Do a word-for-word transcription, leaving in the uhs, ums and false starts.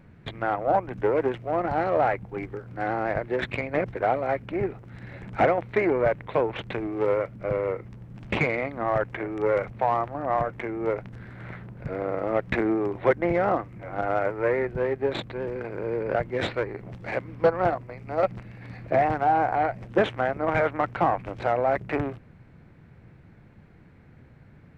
Now, I wanted to do it as one I like, Weaver. Now, I just can't help it. I like you. I don't feel that close to uh, uh, King or to uh, Farmer or to uh, uh, to Whitney Young. Uh, they they just, uh, I guess they haven't been around me enough. And I, I, this man, though, has my confidence. I like to